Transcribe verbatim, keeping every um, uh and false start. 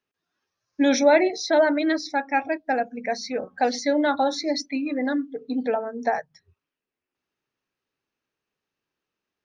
L'usuari solament es fa càrrec de l'aplicació, que el seu negoci estigui ben implementat.